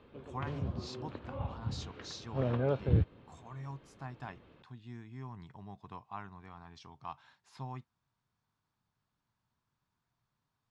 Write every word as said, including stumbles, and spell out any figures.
これに絞った話をしようと思って、これを伝えたいというように思うことあるのではないでしょうか。そういった